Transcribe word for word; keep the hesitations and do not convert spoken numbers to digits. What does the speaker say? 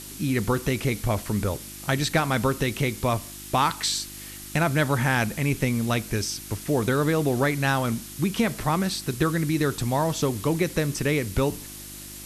eat a birthday cake puff from Built. I just got my birthday cake puff box, and I've never had anything like this before. They're available right now, and we can't promise that they're going to be there tomorrow, so go get them today at built